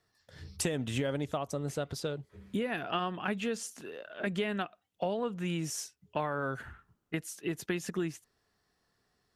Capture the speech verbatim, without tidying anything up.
Tim, did you have any thoughts on this episode? Yeah, um, I just, again, all of these are, it's it's basically